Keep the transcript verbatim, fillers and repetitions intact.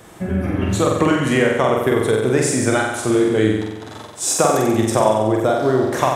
sort of bluesier kind of feel to it, but this is an absolutely stunning guitar with that real cut